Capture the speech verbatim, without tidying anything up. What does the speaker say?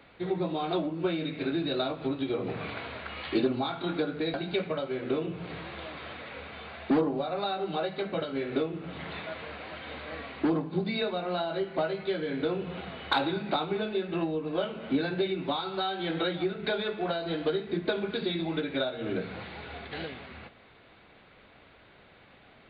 அறிமுகமான உண்மை இருக்கிறது. இது எல்லாரும் புரிஞ்சுக்கிறோம். இதில் மாற்று கருத்தை அளிக்கப்பட வேண்டும். ஒரு வரலாறு மறைக்கப்பட வேண்டும். ஒரு புதிய வரலாறை படைக்க வேண்டும். அதில் தமிழன் என்ற ஒருவன் இலங்கையில் வாழ்ந்தான் என்ற இருக்கவே கூடாது என்பதை திட்டமிட்டு செய்து கொண்டிருக்கிறார்கள்.